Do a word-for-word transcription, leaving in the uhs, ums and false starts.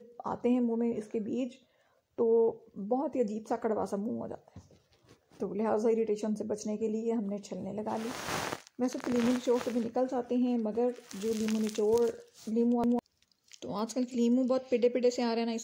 आते हैं मुंह में इसके बीज तो बहुत ही अजीब सा कड़वा सा मुंह हो जाता है। तो लिहाजा इरिटेशन से बचने के लिए हमने छलने लगा ली। वैसे तो लीमू निचोड़ से भी निकल जाते हैं, मगर जो लीमू निचोड़ लीमू तो आजकल लीमू बहुत पिडे पिडे से आ रहे हैं ना,